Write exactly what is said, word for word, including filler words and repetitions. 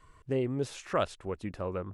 They mistrust what you tell them.